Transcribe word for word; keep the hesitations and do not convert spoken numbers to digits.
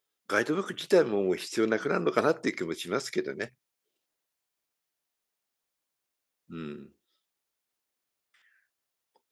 ガイドブック自体ももう必要なくなるのかなっていう気もしますけどね。うん。